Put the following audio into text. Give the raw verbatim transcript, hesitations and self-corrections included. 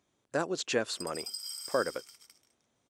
That was Jeff's money, part of it.